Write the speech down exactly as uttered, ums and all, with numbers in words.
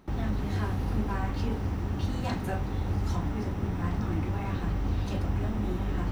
ยังเลยค่ะคุณบาสคือพี่อยากจะขอคุยกับคุณบาสหน่อยด้วยอะค่ะเกี่ยวกับเรื่องนี้ค่ะ